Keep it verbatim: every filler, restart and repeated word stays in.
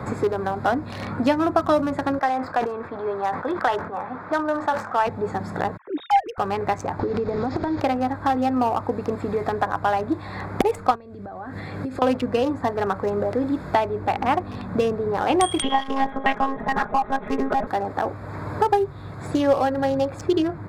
sudah menonton. Jangan lupa kalau misalkan kalian suka dengan videonya, klik like-nya. Yang belum subscribe, di subscribe. Komen, kasih aku ide dan masukan kira-kira kalian mau aku bikin video tentang apa lagi. Please komen di bawah. Di follow juga Instagram aku yang baru, Dita di P R, dan dinyalain notifikasinya supaya kalau misalkan aku upload video baru kalian tahu. Bye bye, see you on my next video.